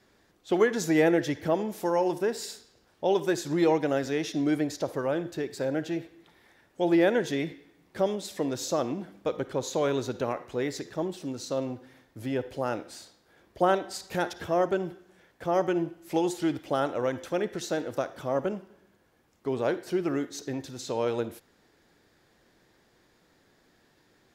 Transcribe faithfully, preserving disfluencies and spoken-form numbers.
So where does the energy come for all of this? All of this reorganization, moving stuff around, takes energy. Well, the energy comes from the sun, but because soil is a dark place, it comes from the sun via plants. Plants catch carbon. Carbon flows through the plant. Around twenty percent of that carbon goes out through the roots into the soil. And